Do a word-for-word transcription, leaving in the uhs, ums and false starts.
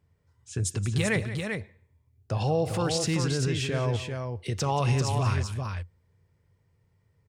Since the beginning. Since the, beginning. the whole the first whole season first of the show, show, it's all his, all vibe. his vibe.